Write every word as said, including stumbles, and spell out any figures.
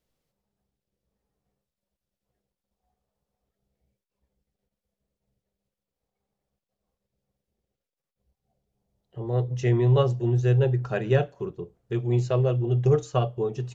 Ama Cem Yılmaz bunun üzerine bir kariyer kurdu. Ve bu insanlar bunu dört saat boyunca